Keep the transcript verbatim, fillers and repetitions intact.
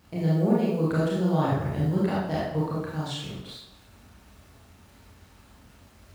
In the morning, we'll go to the library and look up that book of costumes.